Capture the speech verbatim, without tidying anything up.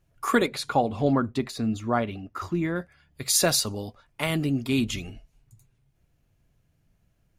Critics called Homer-Dixon's writing clear, accessible, and engaging.